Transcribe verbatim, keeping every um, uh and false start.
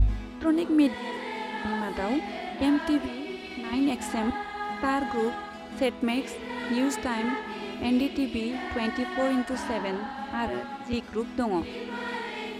Electronic media मादाव M T भि, nine x M, star group, set max, news time, N D टि भि twenty four into seven आरो जि group दङ।